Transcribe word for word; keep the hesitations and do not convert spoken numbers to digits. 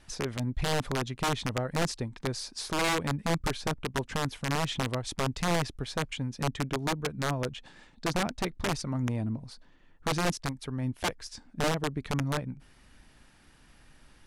and painful education of our instinct, this slow and imperceptible transformation of our spontaneous perceptions into deliberate knowledge, does not take place among the animals, whose instincts remain fixed and never become enlightened.